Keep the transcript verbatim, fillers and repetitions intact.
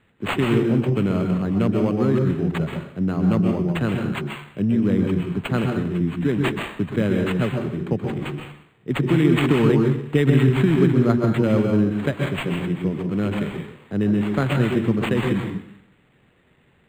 The serial entrepreneur behind number one rosary water and now number one botanicals, a new range of botanically infused drinks with various health-giving properties. It's a brilliant story. David is a true-witty raconteur with an infectious energy for entrepreneurship, and in this fascinating conversation,